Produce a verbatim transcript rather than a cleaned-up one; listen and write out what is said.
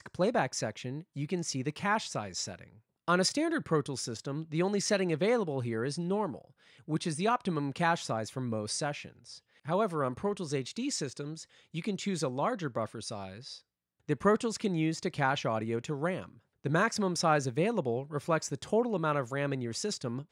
playback section, you can see the cache size setting. On a standard Pro Tools system, the only setting available here is normal, which is the optimum cache size for most sessions. However, on Pro Tools H D systems, you can choose a larger buffer size that Pro Tools can use to cache audio to RAM. The maximum size available reflects the total amount of RAM in your system